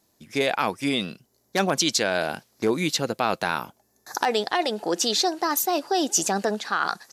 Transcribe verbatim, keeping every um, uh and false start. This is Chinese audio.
约奥运。央广记者刘玉秋的报道。二零二零国际盛大赛会即将登场，